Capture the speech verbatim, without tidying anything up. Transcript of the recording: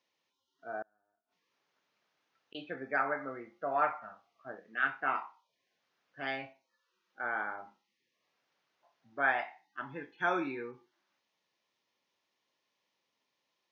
uh, each of the government stores called nonstop. Okay, uh, but I'm here to tell you